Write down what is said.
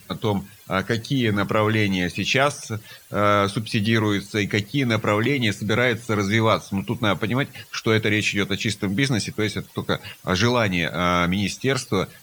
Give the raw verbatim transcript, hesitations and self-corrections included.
о том, какие направления сейчас э, субсидируются и какие направления собираются развиваться. Но тут надо понимать, что это речь идет о чистом бизнесе, то есть это только желание э, министерства